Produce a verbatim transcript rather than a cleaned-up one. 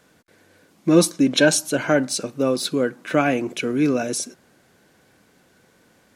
Mostly just the hearts of those who are trying to realize